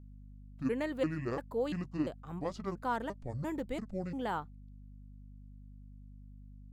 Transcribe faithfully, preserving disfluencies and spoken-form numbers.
திருநெல்வேலியில கோயிலுக்கு அம்பாசிடர் கார்ல பன்னெண்டு பேர் போனீங்களா?